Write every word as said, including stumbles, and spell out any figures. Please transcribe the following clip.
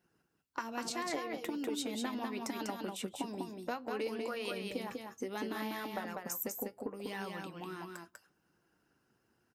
Abakyala ebitundu kyenda mu bitaano ku kikumi bagula engoye empya ze banaayambala ku ssekukkulu ya buli mwaka.